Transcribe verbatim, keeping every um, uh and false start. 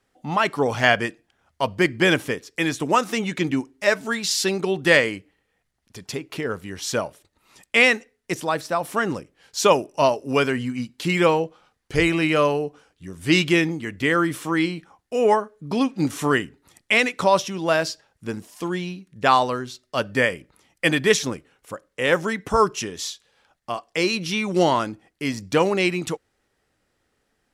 micro habit of big benefits. And it's the one thing you can do every single day to take care of yourself. And it's lifestyle friendly. So uh, whether you eat keto, paleo, you're vegan, you're dairy free, or gluten free, and it costs you less than three dollars a day. And additionally, for every purchase, uh, A G one is donating to